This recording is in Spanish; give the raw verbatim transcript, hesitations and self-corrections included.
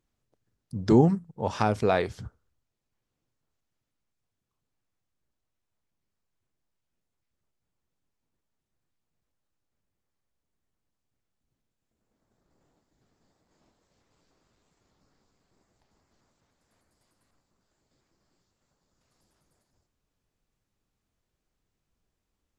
¿Doom o Half-Life?